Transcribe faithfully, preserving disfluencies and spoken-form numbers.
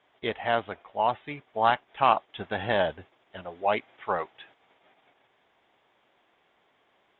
It has a glossy black top to the head and a white throat.